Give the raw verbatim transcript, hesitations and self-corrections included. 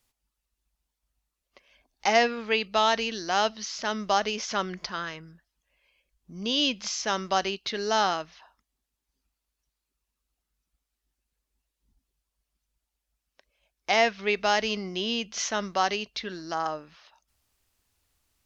Everybody loves somebody sometime, needs somebody to love. Everybody needs somebody to love.